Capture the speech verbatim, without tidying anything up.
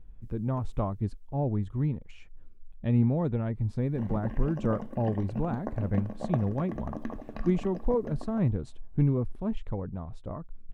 that nostoc is always greenish, any more than I can say that blackbirds are always black, having seen a white one. We shall quote a scientist who knew a flesh-colored nostoc